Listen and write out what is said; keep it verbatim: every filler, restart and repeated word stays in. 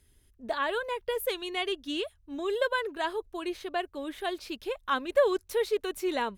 দারুণ একটা সেমিনারে গিয়ে মূল্যবান গ্রাহক পরিষেবার কৌশল শিখে আমি তো উচ্ছ্বসিত ছিলাম।